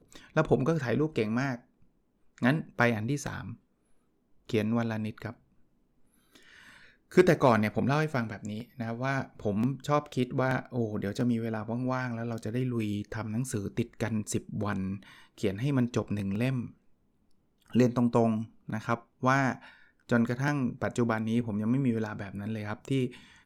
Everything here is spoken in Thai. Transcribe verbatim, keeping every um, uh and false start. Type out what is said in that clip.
แล้วผมก็ถ่ายรูปเก่งมากงั้นไปอันที่สามเขียนวันละนิดครับคือแต่ก่อนเนี่ยผมเล่าให้ฟังแบบนี้นะว่าผมชอบคิดว่าโอ้เดี๋ยวจะมีเวลาว่างๆแล้วเราจะได้ลุยทำหนังสือติดกันสิบวันเขียนให้มันจบหนึ่งเล่มเรียนตรงๆนะครับว่าจนกระทั่งปัจจุบันนี้ผมยังไม่มีเวลาแบบนั้นเลยครับที่